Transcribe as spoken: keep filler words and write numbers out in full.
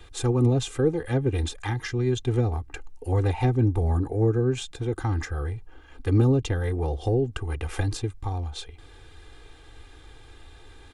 So unless further evidence actually is developed, or the heaven-born orders to the contrary, the military will hold to a defensive policy.